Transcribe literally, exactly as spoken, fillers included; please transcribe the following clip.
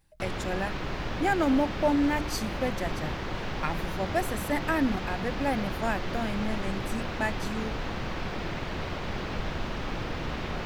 Etsɔ la, míanɔ mɔ kpɔm na tsi ƒe dzadza. Avuvɔ ƒe sesẽ anɔ abe blaene vɔ atɔ̃ ene le ŋuti kpa dziwo.